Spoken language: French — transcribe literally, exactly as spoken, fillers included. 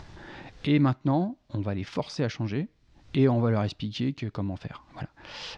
Et maintenant, on va les forcer à changer et on va leur expliquer que comment faire. Voilà.